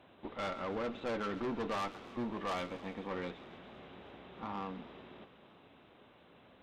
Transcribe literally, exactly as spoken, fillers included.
a, a website or a Google Doc, Google Drive, I think is what it is. Um,